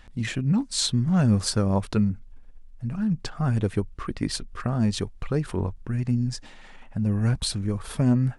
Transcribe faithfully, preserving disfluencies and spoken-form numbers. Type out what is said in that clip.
You should not smile so often, and I am tired of your pretty surprise, your playful upbraidings, and the raps of your fan.